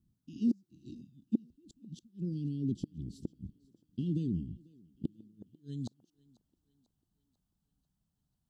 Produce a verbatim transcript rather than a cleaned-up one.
He's chatter on all the channels all day long.